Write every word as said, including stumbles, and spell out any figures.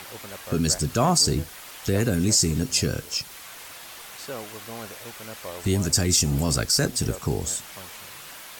but Mister Darcy they had only seen at church. So we're going to open up our the invitation was accepted, of course.